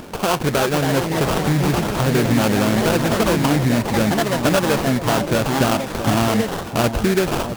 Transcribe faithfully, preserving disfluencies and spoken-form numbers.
talking about one of the most prestigious artists in Netherlands. That's just one of my Instagram, another wrestling podcast dot com. Uh, tweet us,